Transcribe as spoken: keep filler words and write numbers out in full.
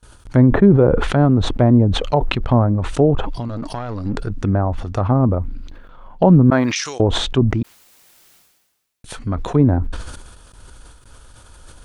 Vancouver found the Spaniards occupying a fort on an island at the mouth of the harbour. On the main shore stood the Maquina,